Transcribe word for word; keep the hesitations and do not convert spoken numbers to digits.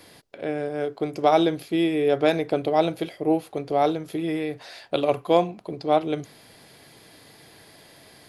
آه، كنت بعلم فيه ياباني، كنت بعلم فيه الحروف، كنت بعلم فيه الأرقام، كنت بعلم